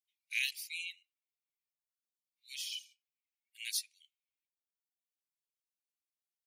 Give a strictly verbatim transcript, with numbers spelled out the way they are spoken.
عارفين وش الناس يبون.